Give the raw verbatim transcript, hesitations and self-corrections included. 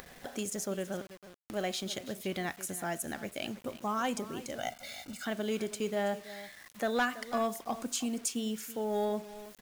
these disordered relationship with food and exercise and everything, but why do we do it? You kind of alluded to the the lack of opportunity for